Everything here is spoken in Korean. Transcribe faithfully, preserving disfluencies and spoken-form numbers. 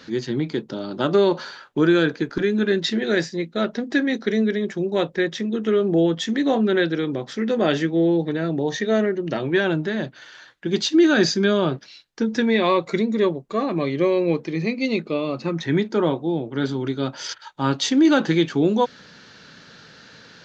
그게 재밌겠다. 나도 우리가 이렇게 그림 그리는 취미가 있으니까 틈틈이 그림 그리는 게 좋은 것 같아. 친구들은 뭐 취미가 없는 애들은 막 술도 마시고 그냥 뭐 시간을 좀 낭비하는데 이렇게 취미가 있으면 틈틈이 아 그림 그려볼까? 막 이런 것들이 생기니까 참 재밌더라고. 그래서 우리가 아 취미가 되게 좋은 거